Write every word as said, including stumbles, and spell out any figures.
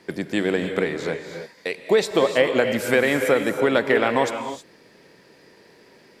competitive le imprese. E questa è la differenza di quella che è la nostra